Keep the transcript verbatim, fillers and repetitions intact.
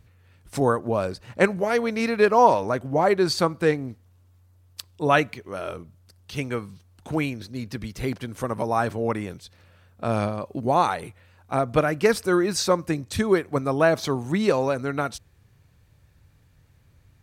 for it was, and why we need it at all. Like, why does something like uh, King of Queens need to be taped in front of a live audience? Uh, why? Uh, but I guess there is something to it when the laughs are real and they're not